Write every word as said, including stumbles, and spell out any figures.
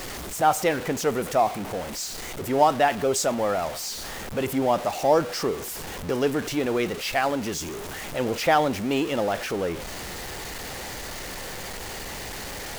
It's not standard conservative talking points. If you want that, go somewhere else. But if you want the hard truth delivered to you in a way that challenges you and will challenge me intellectually,